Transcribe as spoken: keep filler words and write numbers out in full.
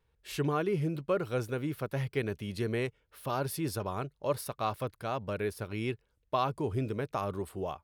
شمالی ہند پر غزنوی فتح کے نتیجے میں فارسی زبان اور ثقافت کا برصغیر پاک و ہند میں تعارف ہوا۔